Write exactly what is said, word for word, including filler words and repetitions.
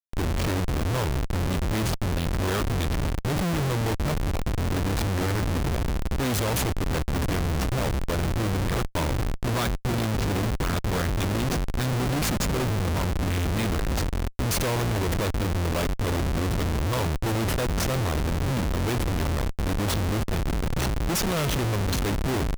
This allows your home to stay cool.